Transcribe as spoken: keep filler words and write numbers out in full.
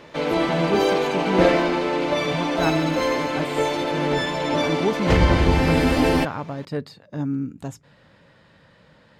Ich habe Linguistik studiert und habe dann als, äh, in einem großen Unternehmen gearbeitet, ähm, das